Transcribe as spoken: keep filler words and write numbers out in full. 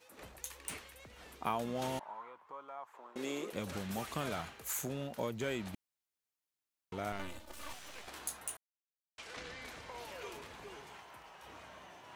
Àwọn ọ̀rẹ́ Tọ́lá fún ní ẹ̀bùn mọ́kànlá fún ọjọ́ ìbí láàrin.